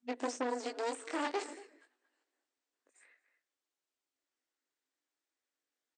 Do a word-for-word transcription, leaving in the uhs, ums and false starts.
de pessoas de duas caras.